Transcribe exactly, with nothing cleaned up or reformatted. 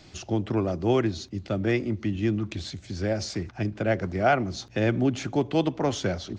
os controladores e também impedindo que se fizesse a entrega de armas, é, modificou todo o processo.